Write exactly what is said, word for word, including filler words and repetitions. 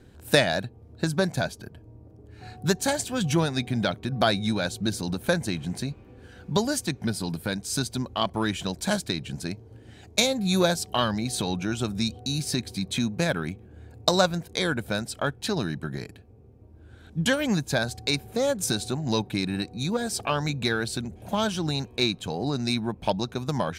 THAAD has been tested. The test was jointly conducted by U S Missile Defense Agency, Ballistic Missile Defense System Operational Test Agency, and U S Army soldiers of the E sixty-two Battery, eleventh Air Defense Artillery Brigade. During the test, a THAAD system located at U S Army Garrison Kwajalein Atoll in the Republic of the Marshall